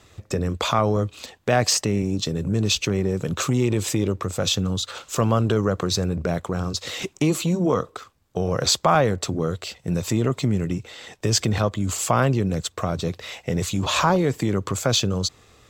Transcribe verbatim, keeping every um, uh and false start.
and empower backstage and administrative and creative theater professionals from underrepresented backgrounds. If you work or aspire to work in the theater community, this can help you find your next project. And if you hire theater professionals,